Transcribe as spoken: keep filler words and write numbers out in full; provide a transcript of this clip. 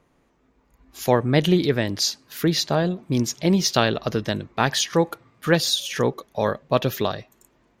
For medley events, freestyle means any style other than backstroke, breaststroke, or butterfly.